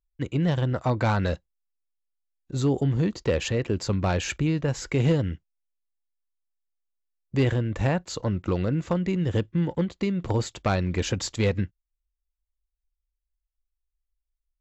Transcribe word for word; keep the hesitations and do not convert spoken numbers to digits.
inneren Organe. So umhüllt der Schädel zum Beispiel das Gehirn, während Herz und Lungen von den Rippen und dem Brustbein geschützt werden.